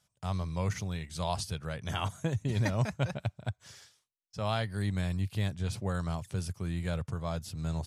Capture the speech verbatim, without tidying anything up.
I'm emotionally exhausted right now, you know? So I agree, man. You can't just wear them out physically. You got to provide some mental